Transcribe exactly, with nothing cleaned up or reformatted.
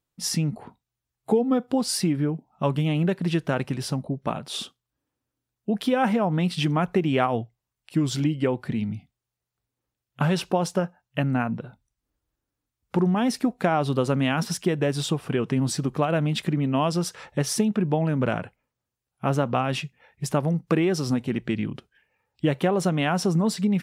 cinco. Como é possível alguém ainda acreditar que eles são culpados? O que há realmente de material que os ligue ao crime? A resposta é nada. Por mais que o caso das ameaças que Edésio sofreu tenham sido claramente criminosas, é sempre bom lembrar. As Abaji estavam presas naquele período, e aquelas ameaças não significam